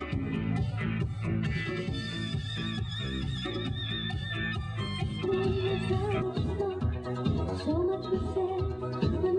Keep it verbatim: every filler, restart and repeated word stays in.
So much was said.